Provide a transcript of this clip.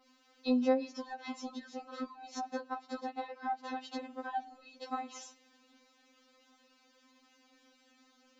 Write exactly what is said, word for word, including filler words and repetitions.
Injuries to the passengers and crew resulted after the aircraft crashed into a device.